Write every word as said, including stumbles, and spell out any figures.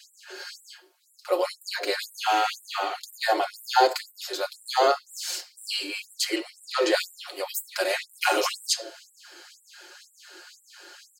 Però bueno, aquesta, aquesta amabilitat, aquesta legislatura, i si doncs ja, ja ho estarem a dos anys.